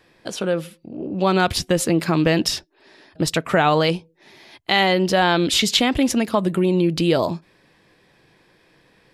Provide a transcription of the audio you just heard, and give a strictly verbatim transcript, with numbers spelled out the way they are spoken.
sort of one-upped this incumbent, Mister Crowley. And um, she's championing something called the Green New Deal.